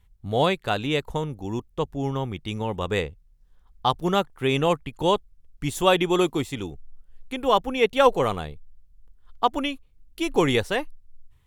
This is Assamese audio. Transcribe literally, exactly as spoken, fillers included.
মই কালি এখন গুৰুত্বপূৰ্ণ মিটিঙৰ বাবে আপোনাক ট্ৰেইনৰ টিকট পিছুৱাই দিবলৈ কৈছিলো কিন্তু আপুনি এতিয়াও কৰা নাই। আপুনি কি কৰি আছে?